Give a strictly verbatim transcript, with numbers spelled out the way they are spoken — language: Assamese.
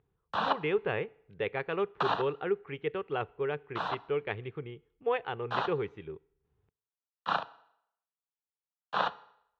মোৰ দেউতাই ডেকাকালত ফুটবল আৰু ক্ৰিকেটত লাভ কৰা কৃতিত্বৰ কাহিনী শুনি মই আনন্দিত হৈছিলোঁ।